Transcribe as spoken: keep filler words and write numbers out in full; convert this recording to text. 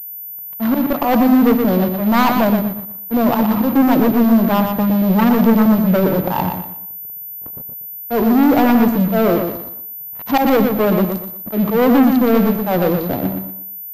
I hope that all of you listening, if you're not, then, you know, I'm hoping that you're hearing the gospel and you want to get on this boat with us. But we are on this boat headed for this, the golden shores of salvation.